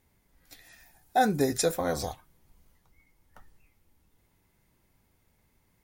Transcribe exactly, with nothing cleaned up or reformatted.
Anda ay ttafeɣ iẓra?